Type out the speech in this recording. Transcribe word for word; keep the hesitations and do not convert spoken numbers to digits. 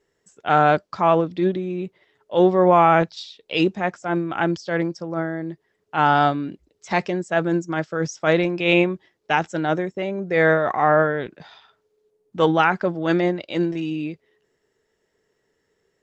uh, Call of Duty, Overwatch, Apex. I'm I'm starting to learn. Um, Tekken seven's my first fighting game. That's another thing. There are the lack of women in the